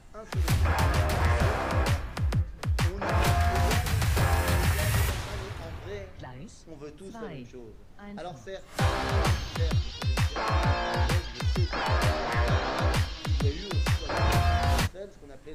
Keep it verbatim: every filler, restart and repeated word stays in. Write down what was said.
On veut tous la même chose. Alors faire, faire il y a eu aussi ce qu'on appelait